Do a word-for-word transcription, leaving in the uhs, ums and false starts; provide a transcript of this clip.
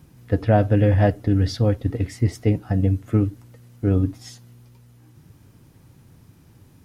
The traveller had to resort to the existing unimproved roads.